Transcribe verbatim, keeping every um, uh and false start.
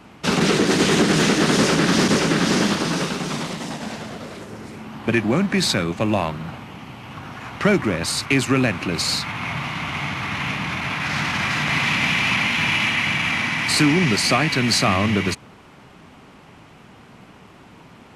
But it won't be so for long. Progress is relentless. Soon the sight and sound of the